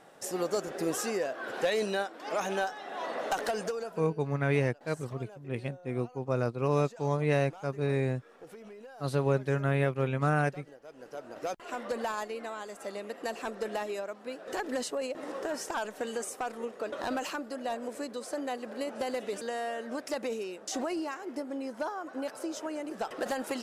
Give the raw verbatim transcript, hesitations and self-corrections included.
O como una vía de escape, por ejemplo, hay gente que ocupa la droga como vía de escape, no se puede tener una vida problemática.